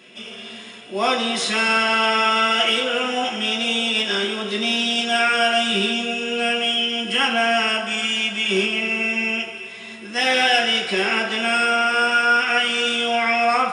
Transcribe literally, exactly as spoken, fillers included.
ونساء المؤمنين يدنين عليهن من جلابيبهن ذلك أدنى